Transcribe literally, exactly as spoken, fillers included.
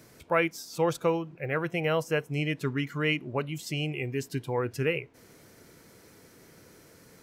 sprites, source code, and everything else that's needed to recreate what you've seen in this tutorial today.